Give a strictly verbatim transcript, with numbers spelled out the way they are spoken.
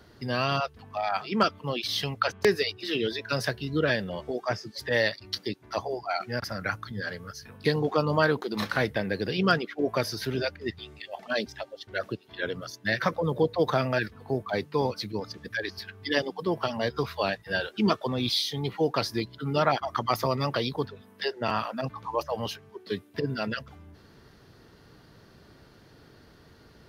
いいなとか、今この一瞬か、せいぜいにじゅうよじかん先ぐらいのフォーカスして生きていった方が皆さん楽になりますよ。言語化の魔力でも書いたんだけど、今にフォーカスするだけで人間は毎日楽しく楽に生きられますね。過去のことを考えると後悔と自分を責めたりする。未来のことを考えると不安になる。今この一瞬にフォーカスできるなら、カバサはなんかいいこと言ってんな、なんかカバサ面白いこと言ってんな、なんか